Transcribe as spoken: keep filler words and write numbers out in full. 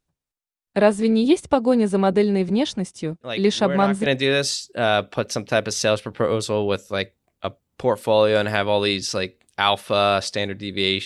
Разве не есть погоня за модельной внешностью, like, лишь обман зрителя? Uh, put some type of sales proposal with like a portfolio and have all these like alpha standard deviation.